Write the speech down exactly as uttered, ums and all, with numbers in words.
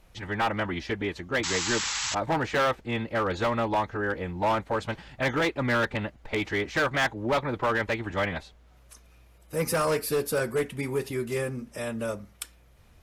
If you're not a member, you should be. It's a great, great group. Uh, former sheriff in Arizona, long career in law enforcement, and a great American patriot. Sheriff Mack, welcome to the program. Thank you for joining us. Thanks, Alex. It's uh, great to be with you again. And uh,